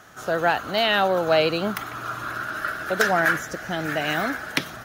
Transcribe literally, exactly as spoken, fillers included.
So right now we're waiting for the worms to come down.